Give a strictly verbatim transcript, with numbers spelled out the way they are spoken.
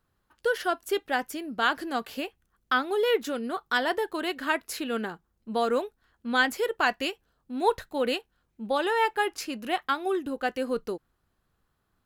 তো সবচেয়ে প্রাচীন বাঘনখে আঙুলের জন্য আলাদা করে ঘাট ছিল না, বরং মাঝের পাতে মুঠ করে বলয়াকার ছিদ্রে আঙুল ঢোকাতে হত।